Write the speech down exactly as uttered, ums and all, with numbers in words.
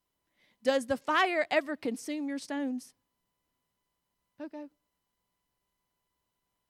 Does the fire ever consume your stones? Pogo.